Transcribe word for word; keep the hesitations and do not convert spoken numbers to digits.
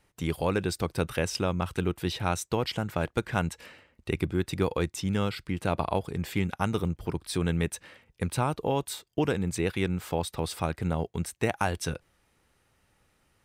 Die Rolle des Doktor Dressler machte Ludwig Haas deutschlandweit bekannt. Der gebürtige Eutiner spielte aber auch in vielen anderen Produktionen mit, im Tatort oder in den Serien Forsthaus Falkenau und Der Alte.